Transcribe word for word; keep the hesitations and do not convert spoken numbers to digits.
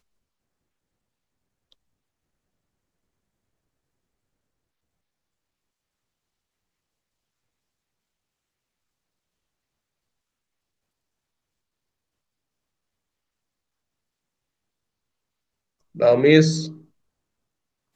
القميص.